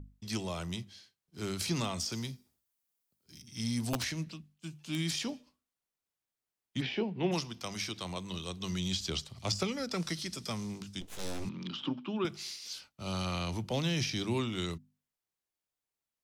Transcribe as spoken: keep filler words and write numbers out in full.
делами, э, финансами. И, в общем-то, и все. И все. Ну, может быть, там еще там одно, одно министерство. Остальное там какие-то там структуры, э, выполняющие роль